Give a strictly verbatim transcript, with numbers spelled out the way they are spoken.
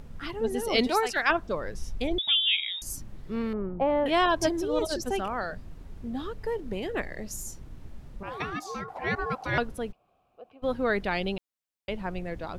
I don't was know. Was this indoors like, or outdoors? Indoors. Mm. And yeah, that's a little bit bizarre. Like, not good manners. Dogs, like with people who are dining outside, having their dog